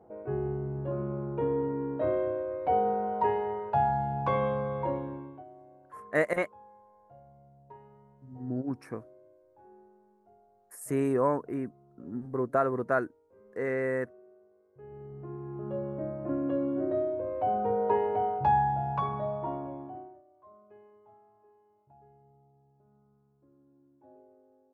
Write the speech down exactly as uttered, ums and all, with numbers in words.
Eh, eh, mucho. Sí, oh, y brutal, brutal. Eh,